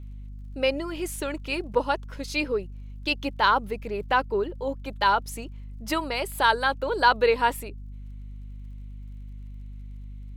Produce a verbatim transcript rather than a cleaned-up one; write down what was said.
ਮੈਨੂੰ ਇਹ ਸੁਣ ਕੇ ਬਹੁਤ ਖੁਸ਼ੀ ਹੋਈ ਕੀ ਕਿਤਾਬ ਵਿਕਰੇਤਾ ਕੋਲ ਉਹ ਕਿਤਾਬ ਸੀ ਜੋ ਮੈਂ ਸਾਲਾਂ ਤੋਂ ਲੱਭ ਰਿਹਾ ਸੀ।